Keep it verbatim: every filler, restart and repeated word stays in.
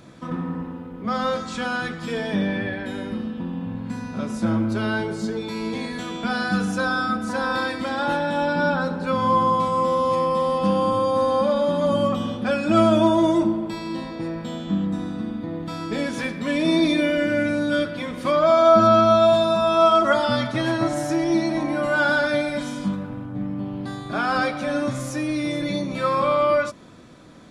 Much I care, I sometimes see you pass outside my door. Hello, is it me you're looking for? I can see it in your eyes, I can see it in your